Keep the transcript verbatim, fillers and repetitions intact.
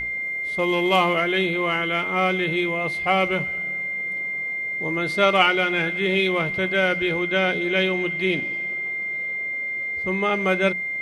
صلى الله عليه وعلى آله وأصحابه ومن سار على نهجه واهتدى بهداه إلى يوم الدين. ثم أما درس